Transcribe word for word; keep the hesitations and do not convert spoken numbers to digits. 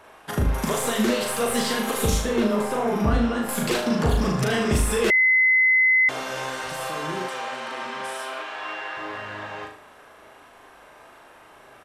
Was ein Nichts, lass ich einfach so stehen. Auf Dauer mein Leid zu retten, braucht man Tränen nicht sehen.